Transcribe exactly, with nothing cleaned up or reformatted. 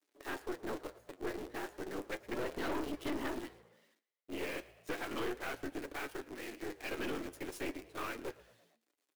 password notebook, like, where's your password notebook? And they're like, no, you can't have it. Yeah, so have know your password to the password manager. At a minimum, it's going to save you time, but